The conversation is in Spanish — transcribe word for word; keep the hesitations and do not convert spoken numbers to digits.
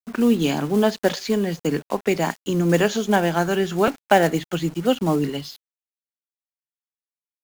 incluye algunas versiones del Opera y numerosos navegadores web para dispositivos móviles.